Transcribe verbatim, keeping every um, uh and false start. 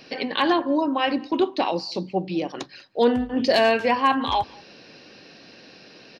in aller Ruhe mal die Produkte auszuprobieren. Und äh, wir haben auch